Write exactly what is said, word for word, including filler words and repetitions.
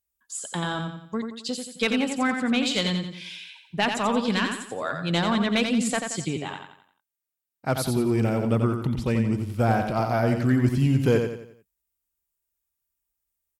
Um, we're just giving us more information, and that's all we can ask for, you know, and they're making steps to do that. Absolutely, and I will never complain with that. I, I agree with you that